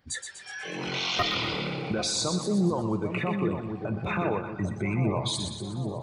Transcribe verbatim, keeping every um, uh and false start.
There's something wrong with the coupling and power is being lost.